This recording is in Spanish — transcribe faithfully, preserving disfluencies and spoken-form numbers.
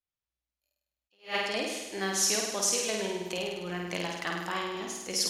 Heracles nació posiblemente durante las campañas de su